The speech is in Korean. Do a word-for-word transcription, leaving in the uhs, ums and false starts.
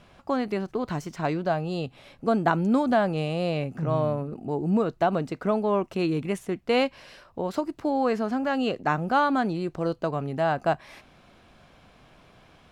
사건에 대해서 또 다시 자유당이 이건 남노당의 그런 음. 뭐 음모였다, 뭐 이제 그런 걸 이렇게 얘기를 했을 때 어, 서귀포에서 상당히 난감한 일이 벌어졌다고 합니다. 그러니까